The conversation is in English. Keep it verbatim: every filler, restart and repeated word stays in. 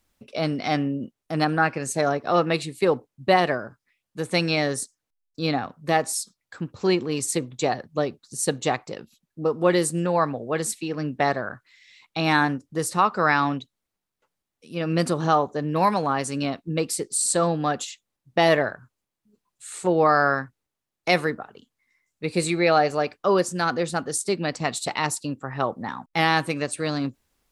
And, and, and I'm not going to say like, oh, it makes you feel better. The thing is, you know, that's completely subject, like subjective, but what is normal? What is feeling better? And this talk around, you know, mental health and normalizing it makes it so much better for everybody, because you realize like, oh, it's not, there's not the stigma attached to asking for help now. And I think that's really important.